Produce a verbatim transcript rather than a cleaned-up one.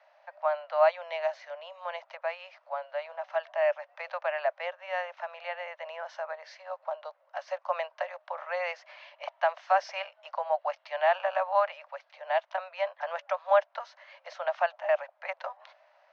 Cuando hay un negacionismo en este país, cuando hay una falta de respeto para la pérdida de familiares detenidos desaparecidos, cuando hacer comentarios por redes es tan fácil y como cuestionar la labor y cuestionar también a nuestros muertos es una falta de respeto.